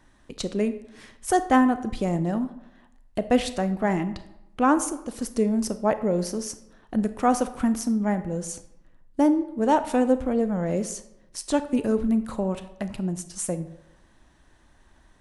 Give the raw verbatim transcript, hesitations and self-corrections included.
Chidley sat down at the piano, a Bechstein grand, glanced at the festoons of white roses and the cross of crimson ramblers, then, without further preliminaries, struck the opening chord and commenced to sing.